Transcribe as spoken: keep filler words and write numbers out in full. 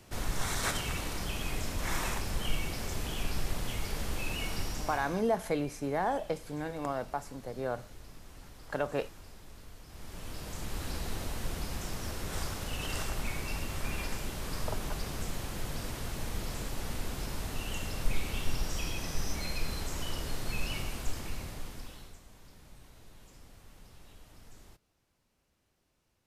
Para mí la felicidad es sinónimo de paz interior. Creo que